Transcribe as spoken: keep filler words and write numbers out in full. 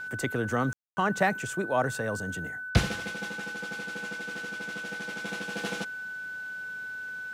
Particular drum, contact your Sweetwater sales engineer.